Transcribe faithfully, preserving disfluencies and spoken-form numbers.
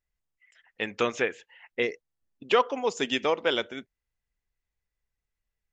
Entonces, eh, yo como seguidor de la